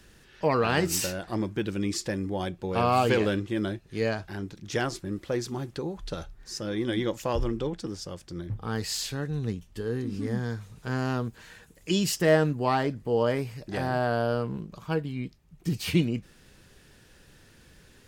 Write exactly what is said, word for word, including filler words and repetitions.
All right. And, uh, I'm a bit of an East End wide boy, a oh, villain, yeah. you know. Yeah. And Jasmine plays my daughter. So, you know, you got father and daughter this afternoon. I certainly do, mm-hmm. yeah. Um, East End wide boy. Yeah. Um, how do you... Did you need...